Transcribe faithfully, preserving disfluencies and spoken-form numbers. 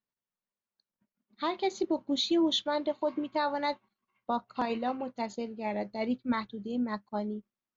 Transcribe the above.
هر کسی با گوشی هوشمند خود میتواند با کایلا متصل گردد در یک محدوده مکانی